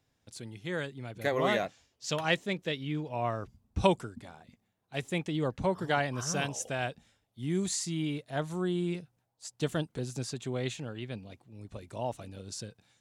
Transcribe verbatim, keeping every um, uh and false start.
So when you hear it, you might be okay, like, what? what? Do we got? So I think that you are poker guy. I think that you are poker guy oh, in the wow. sense that you see every different business situation, or even like when we play golf, I notice it,